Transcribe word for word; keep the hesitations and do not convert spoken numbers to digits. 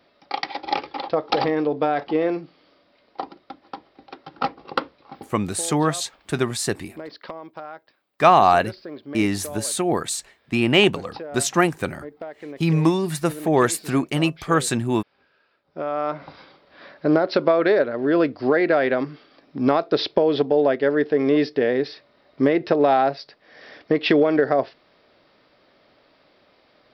Tuck the handle back in. From the source to the recipient. Nice compact. God is the source, the enabler, the strengthener. He moves the force through any person who... Uh, and that's about it. A really great item, not disposable like everything these days, made to last. Makes you wonder how